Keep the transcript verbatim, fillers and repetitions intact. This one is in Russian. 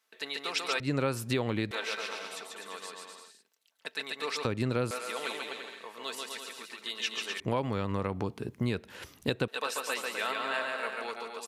Это не то, что один раз сделали и дальше все приносит. Это не то, что один раз сделали, вносите какую-то денежку за рекламу, и оно работает. Нет, это постоянная работа.